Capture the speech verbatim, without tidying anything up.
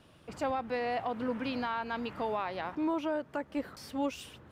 Chciałaby od Lublina na Mikołaja. Może takich służb